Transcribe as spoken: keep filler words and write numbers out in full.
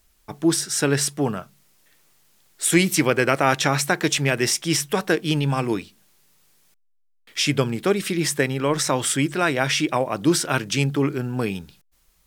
a pus să le spună: suiți-vă de data aceasta, căci mi-a deschis toată inima lui. Și domnitorii filistenilor s-au suit la ea și au adus argintul în mâini.